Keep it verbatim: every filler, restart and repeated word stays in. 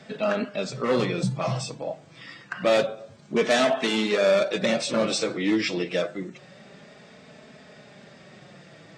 done as early as possible. But without the uh, advance notice that we usually get, we would